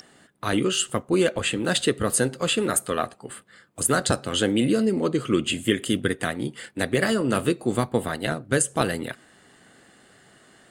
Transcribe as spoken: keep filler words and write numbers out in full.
A już wapuje osiemnaście procent osiemnastolatków. Oznacza to, że miliony młodych ludzi w Wielkiej Brytanii nabierają nawyku wapowania bez palenia.